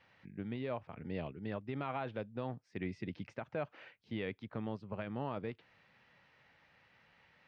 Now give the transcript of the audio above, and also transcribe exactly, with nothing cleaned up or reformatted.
le meilleur, enfin le meilleur, le meilleur démarrage là-dedans, c'est le, c'est les Kickstarter qui, euh, qui commencent vraiment avec